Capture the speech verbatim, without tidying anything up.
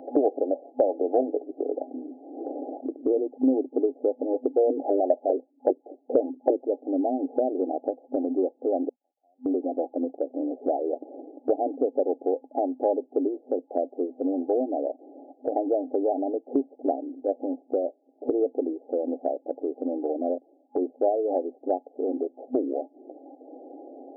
två för de är stagelbomber i Florida. Erik Nordpolischefen i Göteborg har i alla fall fått tänka ett resonemang själv i den här texten och det ligger bakom utvecklingen i Sverige. Och han pekar då på antalet poliser per tusen invånare. Och han jämför gärna med Tyskland. Där finns det tre poliser ungefär per tusen invånare. Och i Sverige har vi strax under två.